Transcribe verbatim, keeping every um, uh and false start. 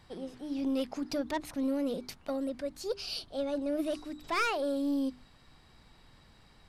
Ils, ils n'écoutent pas parce que nous on est, on est petits et ben, ils ne nous écoutent pas et